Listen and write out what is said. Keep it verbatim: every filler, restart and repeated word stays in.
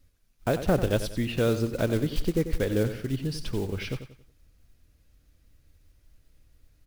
Alte Adressbücher sind eine wichtige Quelle für die historische